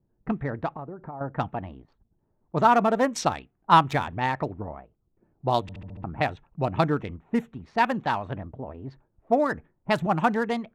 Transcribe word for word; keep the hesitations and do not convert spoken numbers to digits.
compared to other car companies. With Automotive Insight, I'm John McElroy. While G M has one hundred fifty-seven thousand employees, Ford has one hundred